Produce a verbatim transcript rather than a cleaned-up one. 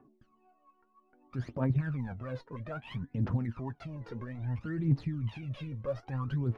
Despite having a breast reduction in twenty fourteen to bring her thirty-two kilogram bust down to a